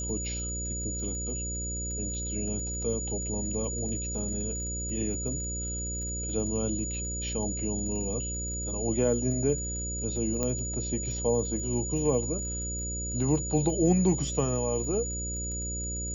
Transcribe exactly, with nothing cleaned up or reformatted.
koç teknik direktör. Manchester United'da toplamda on iki taneye yakın Premier Lig şampiyonluğu var. Yani o geldiğinde mesela United'da sekiz falan sekiz dokuz vardı. Liverpool'da on dokuz tane vardı.